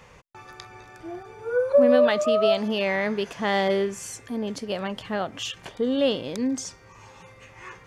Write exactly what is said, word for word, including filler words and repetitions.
We moved my T V in here because I need to get my couch cleaned.